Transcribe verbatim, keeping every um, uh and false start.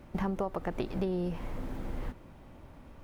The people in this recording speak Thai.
ทำตัวปกติดี